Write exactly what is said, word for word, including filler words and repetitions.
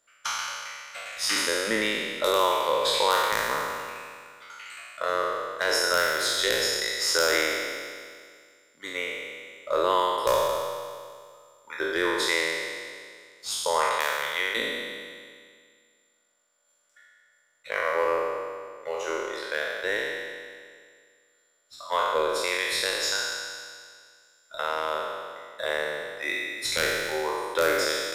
She's the mini along those lines. Uh, as the name suggests, it's a mini alarm clock with a built-in spy camera unit. Camera module is about there. It's a high-quality image sensor, uh, and it's capable of data